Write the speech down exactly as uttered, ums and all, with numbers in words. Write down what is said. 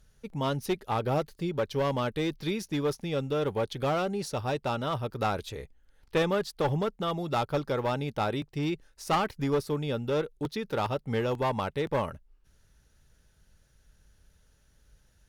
માનસિક આઘાતથી બચવા માટે ત્રીસ દિવસની અંદર વચગાળાની સહાયતાના હકદાર છે તેમજ તહોમતનામું દાખલ કરવાની તારીખથી સાઠ દિવસોની અંદર ઉચિત રાહત મેળવવા માટે પણ